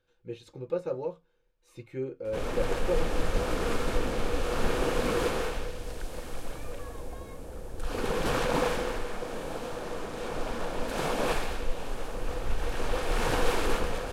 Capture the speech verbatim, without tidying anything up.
Mais ce qu'on ne peut pas savoir, c'est que euh, la